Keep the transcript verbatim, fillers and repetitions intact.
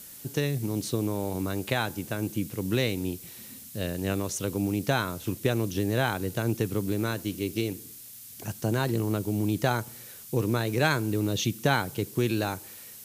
Non sono mancati tanti problemi eh, nella nostra comunità, sul piano generale, tante problematiche che attanagliano una comunità ormai grande, una città che è quella